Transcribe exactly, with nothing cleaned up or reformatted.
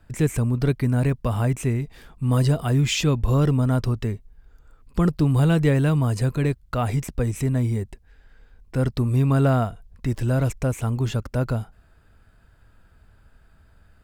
चे समुद्रकिनारे पाहायचे माझ्या आयुष्यभर मनात होते, पण तुम्हाला द्यायला माझ्याकडे काहीच पैसे नाहीयेत, तर तुम्ही मला तिथला रस्ता सांगू शकता का?